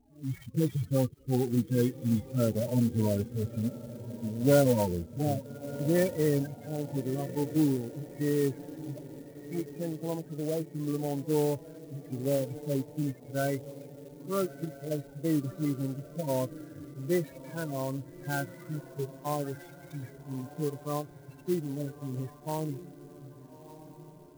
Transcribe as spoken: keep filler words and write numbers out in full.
you should take yourself forward and go any further onto our reporting. Where are we? Well, we're in a town called La Bourboule, which is eighteen kilometres away from Le Mans d'Or, which is where the stage is today. Great place to be this evening because this town has hosted Irish in Tour de France. Stephen Nelson in his time